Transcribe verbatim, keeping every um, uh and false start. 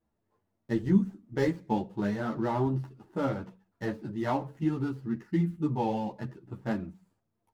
A youth baseball player rounds third as the outfielders retrieve the ball at the fence.